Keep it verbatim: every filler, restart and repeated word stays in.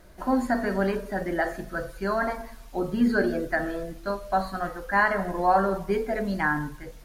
Consapevolezza della situazione o disorientamento possono giocare un ruolo determinante.